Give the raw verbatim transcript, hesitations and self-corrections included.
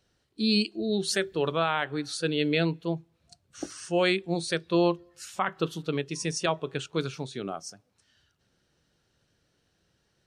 E o setor da água e do saneamento foi um setor, de facto, absolutamente essencial para que as coisas funcionassem.